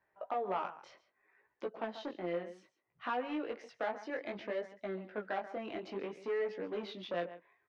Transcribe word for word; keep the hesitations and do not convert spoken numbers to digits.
a lot. The question is, how do you express your interest in progressing into a serious relationship